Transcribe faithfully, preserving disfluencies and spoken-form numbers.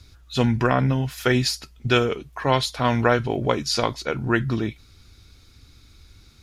Zambrano faced the crosstown rival White Sox at Wrigley.